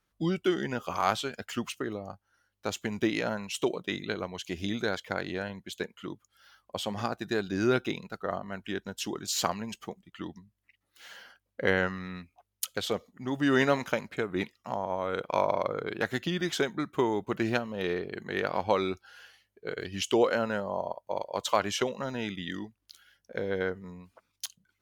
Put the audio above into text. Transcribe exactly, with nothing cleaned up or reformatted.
uddøende race af klubspillere, der spenderer en stor del eller måske hele deres karriere i en bestemt klub, og som har det der ledergen, der gør, at man bliver et naturligt samlingspunkt i klubben. Øhm, altså, nu er vi jo inde omkring Per Wind, og, og jeg kan give et eksempel på, på det her med, med at holde øh, historierne og, og, og traditionerne i live. Øhm,